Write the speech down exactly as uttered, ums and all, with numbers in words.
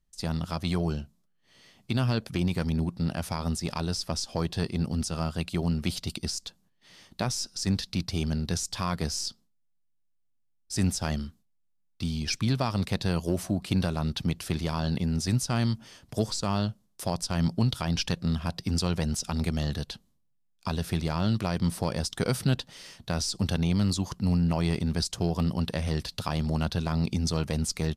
Sebastian Raviol. Innerhalb weniger Minuten erfahren Sie alles, was heute in unserer Region wichtig ist. Das sind die Themen des Tages. Sinsheim. Die Spielwarenkette Rofu Kinderland mit Filialen in Sinsheim, Bruchsal, Pforzheim und Rheinstetten hat Insolvenz angemeldet. Alle Filialen bleiben vorerst geöffnet. Das Unternehmen sucht nun neue Investoren und erhält drei Monate lang Insolvenzgeld